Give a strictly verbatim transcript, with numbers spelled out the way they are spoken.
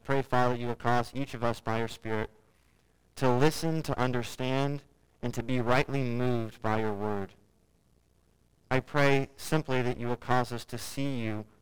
Pray, Father, you would cause each of us by your Spirit to listen, to understand, and to be rightly moved by your word. I pray simply that you would cause us to see you